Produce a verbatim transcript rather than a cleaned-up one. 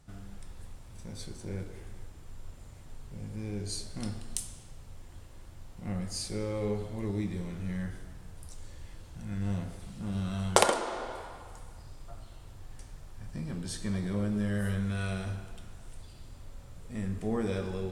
That's what that, that is. Huh. Alright, so what are we doing here? I don't know. Um, I think I'm just going to go in there and, uh, and bore that a little